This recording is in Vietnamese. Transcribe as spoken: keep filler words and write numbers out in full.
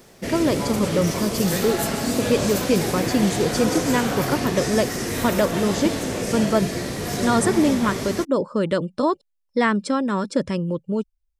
Các lệnh trong hợp đồng theo trình tự, thực hiện điều khiển quá trình dựa trên chức năng của các hoạt động lệnh, hoạt động logic, vân vân. Nó rất linh hoạt với tốc độ khởi động tốt, làm cho nó trở thành một môi